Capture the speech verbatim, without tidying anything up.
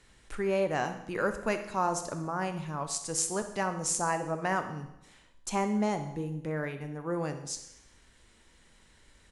Prieta, the earthquake caused a mine house to slip down the side of a mountain, ten men being buried in the ruins.